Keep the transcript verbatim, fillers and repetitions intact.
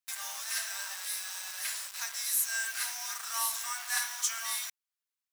حدیث نور را خواندم چنین